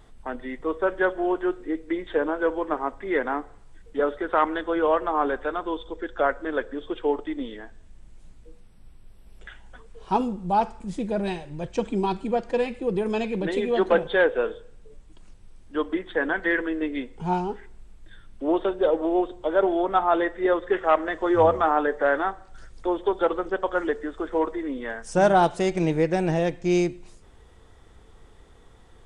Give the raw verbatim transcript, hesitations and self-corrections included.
हाँ जी, तो सर जब वो जो एक बीच है ना, जब वो नहाती है ना या उसके सामने कोई और नहा लेता है ना, तो उसको फिर काटने लगती है, उसको छोड़ती नहीं है। हम बात किसी कर रहे हैं, बच्चों की माँ की बात कर रहे हैं कि वो डेढ़ महीने के बच्चे की बात कर रहे हैं? जो बच्चा है सर, जो बीच है ना डेढ़ महीने की, हाँ वो सर वो अगर वो नहा लेती है, उसके सामने कोई और नहा लेता है ना, तो उसको गर्दन से पकड़ लेती है, उसको छोड़ती नहीं है। सर आपसे एक निवेदन है कि